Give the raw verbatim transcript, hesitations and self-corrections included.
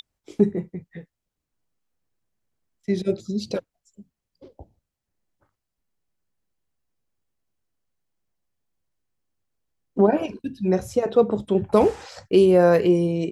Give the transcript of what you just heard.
C'est gentil, je te... Ouais, écoute, merci à toi pour ton temps et, euh, et,